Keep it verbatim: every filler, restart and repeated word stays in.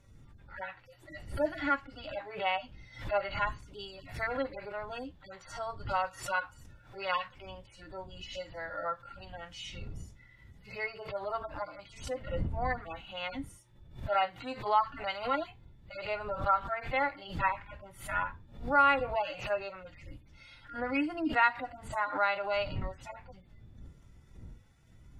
practice. And it doesn't have to be every day, but it has to be fairly regularly until the dog stops reacting to the leashes or, or putting on shoes. So here you get a little bit more interested, but it's more in my hands. But I do block him anyway. I gave him a bump right there, and he backed up and sat right away, so I gave him a treat. And the reason he backed up and sat right away and respected